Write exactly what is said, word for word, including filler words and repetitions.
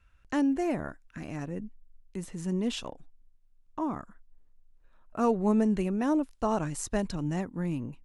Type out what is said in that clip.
And there," I added, "is his initial, R. Oh, woman, the amount of thought I spent on that ring!